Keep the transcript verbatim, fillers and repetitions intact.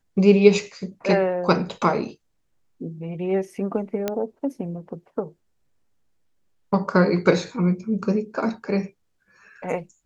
Dirias que, que é Ah, quanto, pai? diria cinquenta euros para cima por pessoa. Ok, e depois realmente é um bocadinho caro, creio. É.